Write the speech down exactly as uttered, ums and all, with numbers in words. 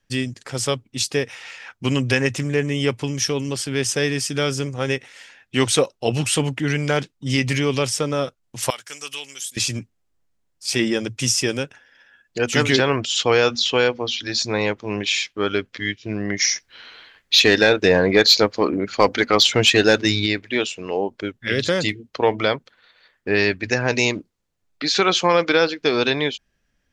kasap işte bunun denetimlerinin yapılmış olması vesairesi lazım. Hani yoksa abuk sabuk ürünler yediriyorlar sana, farkında da olmuyorsun işin şey yanı, pis yanı. Ya tabii Çünkü canım, soya soya fasulyesinden yapılmış böyle büyütülmüş şeyler de, yani gerçekten fa- fabrikasyon şeyler de yiyebiliyorsun. O bir, bir evet, evet. ciddi bir problem. Ee, bir de hani bir süre sonra birazcık da öğreniyorsun.